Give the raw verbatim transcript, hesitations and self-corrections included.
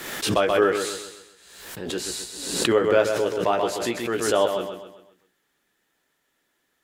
by verse, and just do our best to let the Bible speak for itself. And